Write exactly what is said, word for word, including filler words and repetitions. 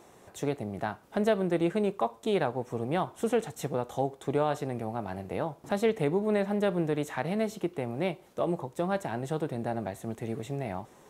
주게 됩니다. 환자분들이 흔히 꺾기라고 부르며 수술 자체보다 더욱 두려워하시는 경우가 많은데요. 사실 대부분의 환자분들이 잘 해내시기 때문에 너무 걱정하지 않으셔도 된다는 말씀을 드리고 싶네요.